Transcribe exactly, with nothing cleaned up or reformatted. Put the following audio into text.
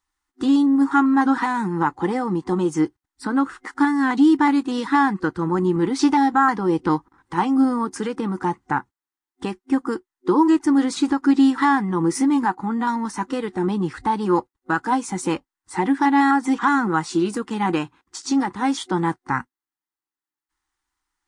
ディーン・ムハンマド・ハーンはこれを認めず、その副官アリー・バルディ・ハーンと共にムルシダーバードへと大軍を連れて向かった。結局、同月ムルシド・クリー・ハーンの娘が混乱を避けるために二人を和解させ、サルファラーズ・ハーンは退けられ、父が大主となった。